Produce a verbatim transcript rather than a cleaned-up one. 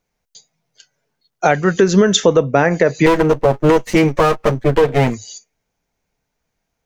Advertisements for the bank appeared in the popular theme park computer game.